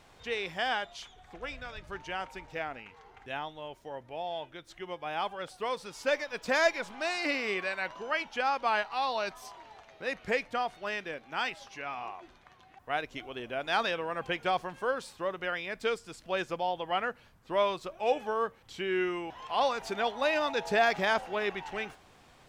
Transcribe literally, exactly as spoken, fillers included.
Jay Hatch, three nothing for Johnson County. Down low for a ball. Good scoop up by Alvarez. Throws the second. The tag is made. And a great job by Olitz. They picked off Landon. Nice job. Radicate, what they done. Now they have the runner picked off from first. Throw to Barrientos. Displays the ball to the runner. Throws over to Olitz. And they'll lay on the tag halfway between